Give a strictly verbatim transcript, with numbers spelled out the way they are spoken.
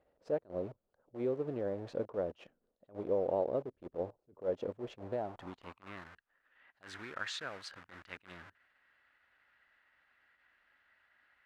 Secondly, we owe the Venerians a grudge, and we owe all other people the grudge of wishing them to be taken in, as we ourselves have been taken in.